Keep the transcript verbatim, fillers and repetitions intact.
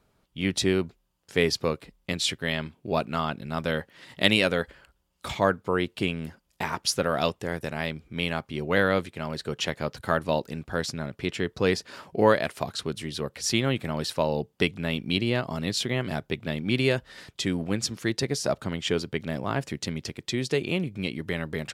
YouTube, Facebook, Instagram, whatnot, and other any other card breaking apps that are out there that I may not be aware of. You can always go check out the Card Vault in person down at Patriot Place or at Foxwoods Resort Casino. You can always follow Big Night Media on Instagram at Big Night Media to win some free tickets to upcoming shows at Big Night Live through Timmy Ticket Tuesday, and you can get your Banner Banter